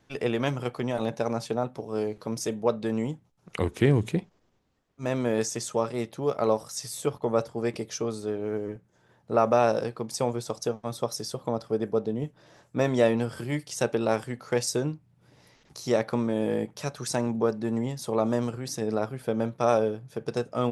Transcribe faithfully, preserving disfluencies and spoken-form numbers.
Elle est même reconnue à l'international pour euh, comme ses boîtes de nuit, Ok, ok. même euh, ses soirées et tout. Alors c'est sûr qu'on va trouver quelque chose euh, là-bas. euh, Comme si on veut sortir un soir, c'est sûr qu'on va trouver des boîtes de nuit. Même il y a une rue qui s'appelle la rue Crescent, qui a comme euh, quatre ou cinq boîtes de nuit sur la même rue. C'est la rue fait même pas, euh, fait peut-être un